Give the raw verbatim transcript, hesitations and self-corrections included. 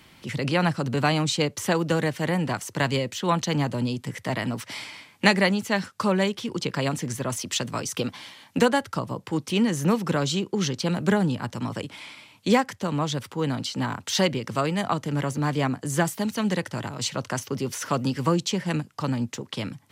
W ich regionach odbywają się pseudoreferenda w sprawie przyłączenia do niej tych terenów. Na granicach kolejki uciekających z Rosji przed wojskiem. Dodatkowo Putin znów grozi użyciem broni atomowej. Jak to może wpłynąć na przebieg wojny? O tym rozmawiam z zastępcą dyrektora Ośrodka Studiów Wschodnich Wojciechem Konończukiem.